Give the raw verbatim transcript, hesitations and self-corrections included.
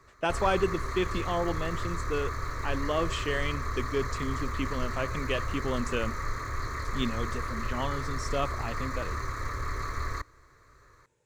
That's why I did the fifty honorable mentions. The I love sharing the good tunes with people, and if I can get people into, you know, different genres and stuff, I think that it